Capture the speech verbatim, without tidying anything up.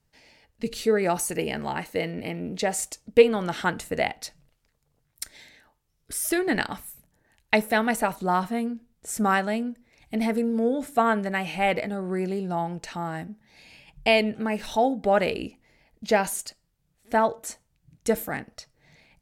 the curiosity in life and, and just being on the hunt for that. Soon enough, I found myself laughing, smiling, and having more fun than I had in a really long time. And my whole body just felt different.